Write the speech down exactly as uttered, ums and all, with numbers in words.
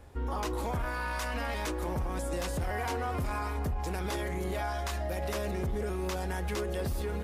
Okwana ya konse sorry no pa. Na Maria, but then you and I drew the